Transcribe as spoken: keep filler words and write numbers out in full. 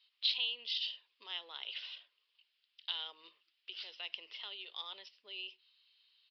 changed my life. Um, because I can tell you honestly,